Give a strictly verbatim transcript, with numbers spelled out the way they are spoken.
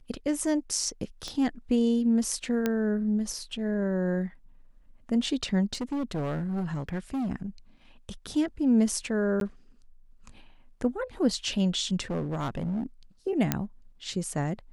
It isn't, it can't be Mister Mister Then she turned to the adorer who held her fan. It can't be Mister The one who was changed into a robin, you know, she said.